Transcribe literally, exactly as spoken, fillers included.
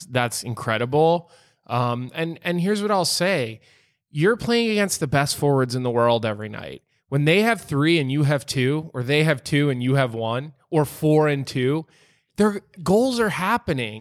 that's incredible. Um, and, and here's what I'll say. You're playing against the best forwards in the world every night. When they have three and you have two, or they have two and you have one, or four and two, their goals are happening.